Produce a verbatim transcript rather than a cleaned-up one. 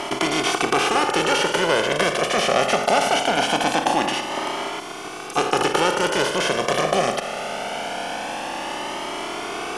физически большая, ты идешь и кривая. Ребята, слушай, а что, классно, что ли, что ты так ходишь? А, адекватно ответ, слушай, ну по-другому